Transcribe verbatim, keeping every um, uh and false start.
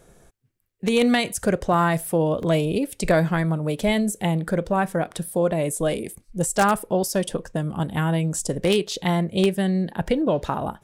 The inmates could apply for leave to go home on weekends and could apply for up to four days leave. The staff also took them on outings to the beach and even a pinball parlour.